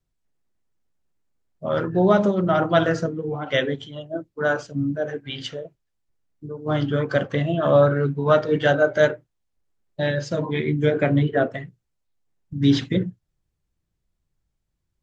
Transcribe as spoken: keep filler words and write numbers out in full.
और गोवा तो नॉर्मल है, सब लोग वहाँ गए हुए किए हैं, पूरा समुंदर है, बीच है, लोग वहाँ एंजॉय करते हैं। और गोवा तो ज़्यादातर अ, सब एंजॉय करने ही जाते हैं बीच पे।